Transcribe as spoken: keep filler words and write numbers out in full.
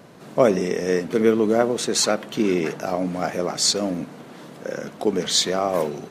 Olha, em primeiro lugar, você sabe que há uma relação comercial